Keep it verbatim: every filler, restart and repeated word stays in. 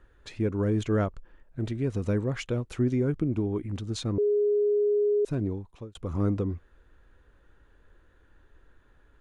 He had raised her up, and together they rushed out through the open door into the sun. Nathaniel close behind them.